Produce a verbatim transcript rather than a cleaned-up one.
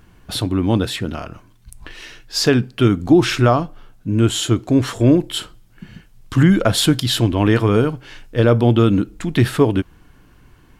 Rassemblement national. Cette gauche-là ne se confronte plus à ceux qui sont dans l'erreur, elle abandonne tout effort de